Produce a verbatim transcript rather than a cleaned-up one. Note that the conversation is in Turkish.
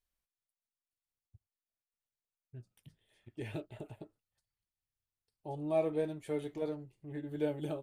Ya, onlar benim çocuklarım bile bile.